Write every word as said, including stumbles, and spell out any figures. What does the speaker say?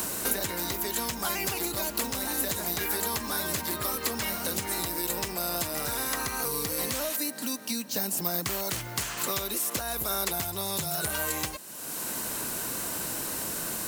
Tell me if you don't mind, would you come to mine? Tell me if you don't mind, would you come to mine? Tell me if you don't mind. I know if it look you chance, my brother, for this life and another life.